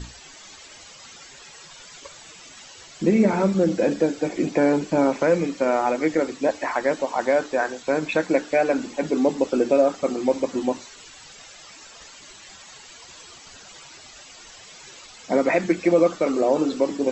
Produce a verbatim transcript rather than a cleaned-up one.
ليه يا عم؟ انت انت انت انت, انت فاهم؟ انت على فكره بتنقي حاجات وحاجات، يعني فاهم شكلك فعلا بتحب المطبخ الايطالي اكتر من المطبخ المصري. انا بحب الكبد اكتر من العوانس برضه.